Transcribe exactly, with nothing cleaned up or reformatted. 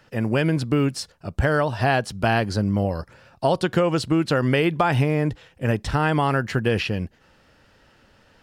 and women's boots, apparel, hats, bags, and more. Alta Covas boots are made by hand in a time-honored tradition.